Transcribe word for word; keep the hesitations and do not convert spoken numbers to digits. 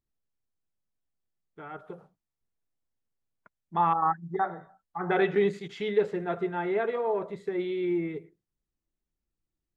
certo. Ma andia- andare giù in Sicilia sei andato in aereo o ti sei...